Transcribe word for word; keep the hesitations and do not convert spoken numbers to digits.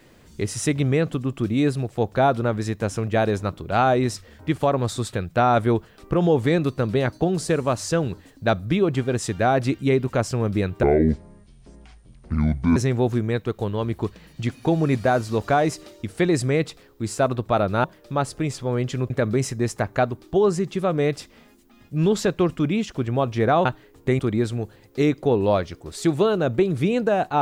Esse segmento do turismo focado na visitação de áreas naturais, de forma sustentável, promovendo também a conservação da biodiversidade e a educação ambiental, o desenvolvimento econômico de comunidades locais e, felizmente, o estado do Paraná, mas principalmente no também se destacado positivamente no setor turístico de modo geral, tem turismo ecológico. Silvana, bem-vinda a